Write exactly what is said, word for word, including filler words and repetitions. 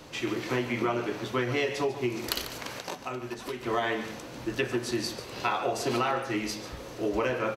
which may be relevant, because we're here talking over this week around the differences uh, or similarities or whatever